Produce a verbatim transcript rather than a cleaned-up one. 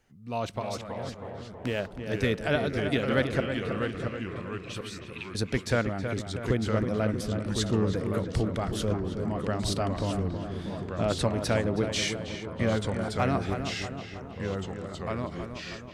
large part of it. Yeah, yeah, they did. And, uh, you know, the red cup was a big turnaround because Quinn's running the length and, and scored it. It got pulled back for the Mike Brown stamp on uh, Tommy Taylor, which, you know, and I,